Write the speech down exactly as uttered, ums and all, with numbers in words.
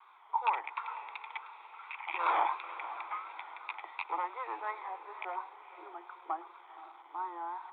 Corn. Yeah. What I did is I had this, uh, you know, my, my, my, uh,